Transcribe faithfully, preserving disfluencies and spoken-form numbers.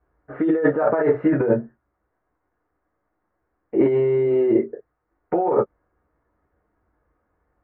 filha desaparecida. E, pô,